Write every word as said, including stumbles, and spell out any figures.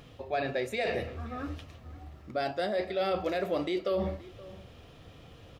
cuarenta y siete. Ajá. Va, entonces aquí le vamos a poner fondito